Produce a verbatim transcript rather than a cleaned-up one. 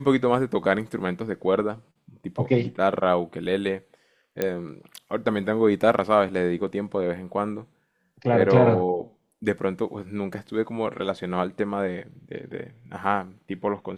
un poquito más de tocar instrumentos de cuerda, tipo Ok, guitarra, ukelele. em, ahora también tengo guitarra, ¿sabes? Le dedico tiempo de vez en cuando, claro, claro. pero de pronto pues nunca estuve como relacionado al tema de, de, de, ajá, tipo los